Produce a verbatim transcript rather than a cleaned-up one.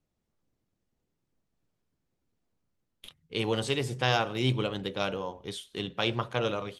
Eh, Buenos Aires está ridículamente caro. Es el país más caro de la región.